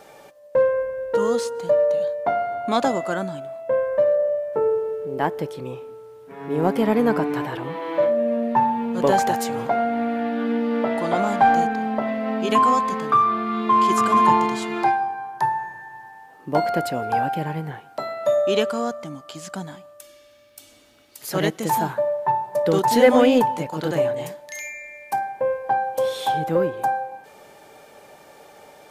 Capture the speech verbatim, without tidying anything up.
どうしてってまだわからないの？だって君見分けられなかっただろ。私たちはこの前のデート入れ替わってたの気づかなかったでしょ。僕たちを見分けられない。入れ替わっても気づかない。それってさ、どっちでもいいってことだよね。ひどい。